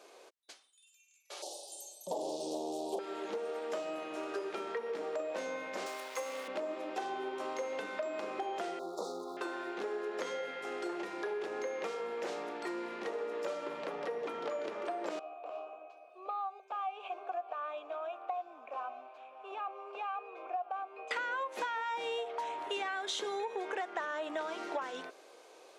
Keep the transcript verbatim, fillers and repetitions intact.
ชูกระต่ายน้อยไกว